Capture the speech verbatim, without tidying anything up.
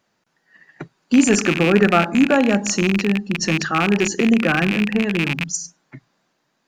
Dieses Gebäude war über Jahrzehnte die Zentrale des illegalen Imperiums.